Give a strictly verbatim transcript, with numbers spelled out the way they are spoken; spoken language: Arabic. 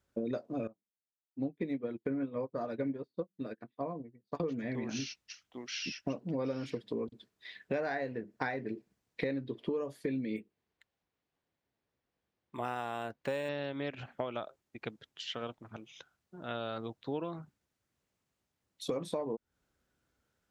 لأ، ممكن يبقى الفيلم اللي هو بتاع على جنب يا اسطى، لأ كان حرامي، صاحب ما المقامي يا عم. شفتوش، ما شفتوش. أ ولا أنا شُفته برضه. غادة عادل عادل كانت دكتورة في فيلم إيه؟ مع تامر ح لأ، دي كانت بتشتغل في محل. آآ دكتورة سؤال صعب أوي.